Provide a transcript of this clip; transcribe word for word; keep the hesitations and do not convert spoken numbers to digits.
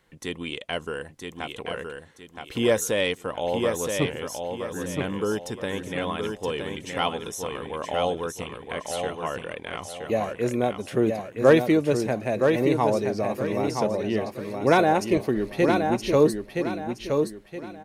Did we ever did we have to ever work? Did we P S A for all P S A of our listeners. For all of our remember listeners. to thank an airline employee when you travel this summer. We're all working extra hard right now. Yeah, isn't that the truth? Yeah, Very few of us have had any holidays off in the last several years. We're not asking for your pity. We chose your pity. We chose your pity.